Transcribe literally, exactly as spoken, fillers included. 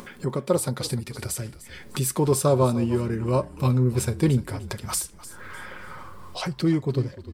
よかったら参加してみてください。Discord サーバーの ユーアールエル は番組ウェブサイトにリンク貼ってあります。はい、ということで